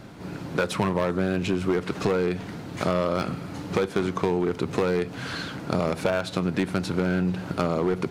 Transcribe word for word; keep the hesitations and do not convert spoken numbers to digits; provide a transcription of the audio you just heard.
that's one of our advantages. We have to play uh, play physical. We have to play uh, fast on the defensive end. Uh, we have to